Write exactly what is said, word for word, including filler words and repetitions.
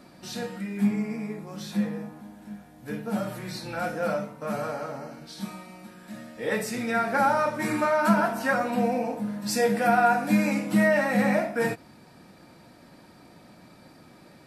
Σε πλήγωσε, δεν π' αφείς να αγαπάς. Έτσι η αγάπη μάτια μου σε κάνει και